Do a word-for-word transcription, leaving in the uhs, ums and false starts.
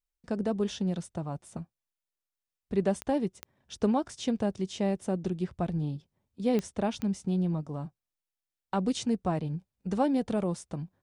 Когда больше не расставаться. Предоставить, что Макс чем-то отличается от других парней, я и в страшном сне не могла. Обычный парень, два метра ростом,